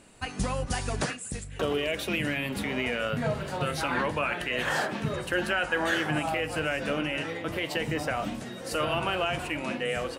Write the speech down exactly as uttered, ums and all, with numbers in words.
So we actually ran into the, uh, the some robot kids. Turns out they weren't even the kids that I donated. Okay, check this out. So on my live stream one day, I was